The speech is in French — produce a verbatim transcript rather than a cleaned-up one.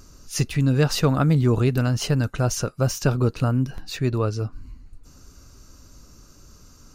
C'est une version améliorée de l'ancienne classe Västergötland suédoise.